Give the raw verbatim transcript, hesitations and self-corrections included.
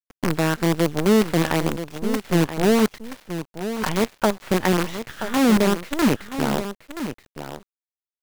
waren sowohl von einem tiefen Rot als auch von einem strahlenden Königsblau.